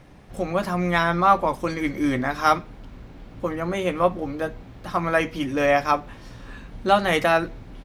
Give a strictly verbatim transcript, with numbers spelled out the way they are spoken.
ผมก็ทำงานมากกว่าคนอื่นๆนะครับผมยังไม่เห็นว่าผมจะทำอะไรผิดเลยครับแล้วไหนจะ